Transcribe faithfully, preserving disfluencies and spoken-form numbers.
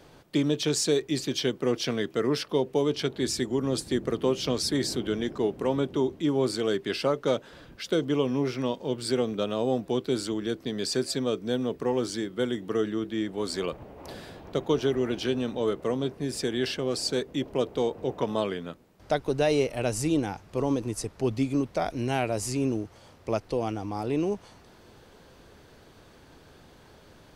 Time će se, ističe pročelnik Peruško, povećati sigurnost i protočnost svih sudionika u prometu i vozila i pješaka, što je bilo nužno obzirom da na ovom potezu u ljetnim mjesecima dnevno prolazi velik broj ljudi i vozila. Također, uređenjem ove prometnice rješava se i plato oko Malina. Tako da je razina prometnice podignuta na razinu platoa na Malinu.